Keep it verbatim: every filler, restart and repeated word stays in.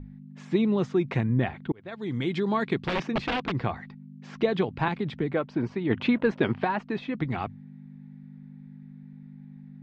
Seamlessly connect with every major marketplace and shopping cart. Schedule package pickups and see your cheapest and fastest shipping options.